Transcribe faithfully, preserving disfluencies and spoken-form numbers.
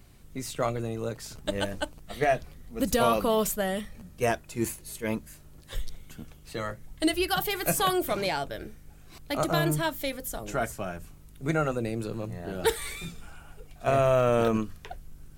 He's stronger than he looks. Yeah. I've got what's the dark horse there. Gap tooth strength. Sure. And have you got a favourite song from the album? Like, uh-uh. do bands have favourite songs? Track five. We don't know the names of them. Yeah. yeah. um,